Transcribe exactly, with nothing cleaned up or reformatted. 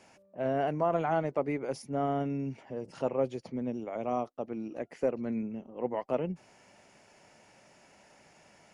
أنمار العاني طبيب أسنان، تخرجت من العراق قبل أكثر من ربع قرن.